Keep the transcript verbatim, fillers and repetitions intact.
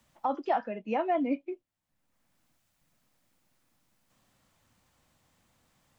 अब क्या कर दिया मैंने?